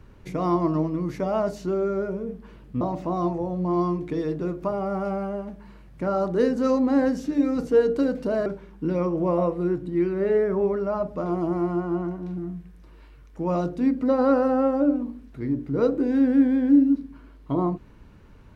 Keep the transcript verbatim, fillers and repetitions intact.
Champs, on nous chasse, l'enfant vont manquer de pain, car désormais sur cette terre, le roi veut tirer au lapin. Quoi tu pleures, triple buse, en